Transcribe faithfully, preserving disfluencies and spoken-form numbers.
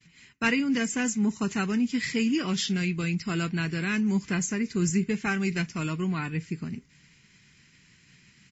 برای اون دسته از مخاطبانی که خیلی آشنایی با این طالاب ندارن مختصری توضیح بفرمایید و طالاب رو معرفی کنید.